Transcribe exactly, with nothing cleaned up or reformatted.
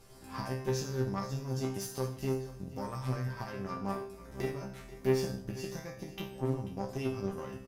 High প্রেশারের মাঝামাঝি স্তরকে বলা হয় হাই নরমাল। এবার প্রেশার বেশি থাকা কিন্তু কোনো মতেই ভালো নয়।